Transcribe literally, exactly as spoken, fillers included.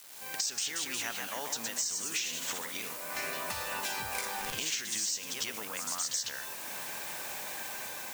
So here we have an ultimate solution for you. Introducing Giveaway Monster.